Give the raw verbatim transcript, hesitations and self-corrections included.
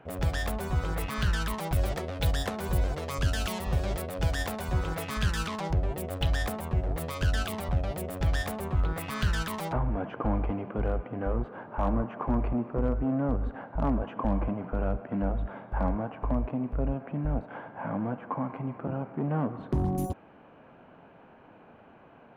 How much corn can you put up your nose? How much corn can you put up your nose? How much corn can you put up your nose? How much corn can you put up your nose? How much corn can you put up your nose?